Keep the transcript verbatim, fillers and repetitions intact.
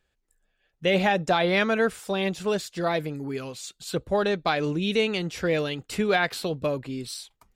They had diameter flangeless driving wheels, supported by leading and trailing two-axle bogies.